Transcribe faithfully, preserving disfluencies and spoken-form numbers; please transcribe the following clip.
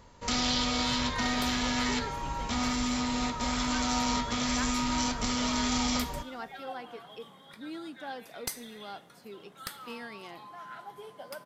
You know, I feel like it, it really does open you up to experience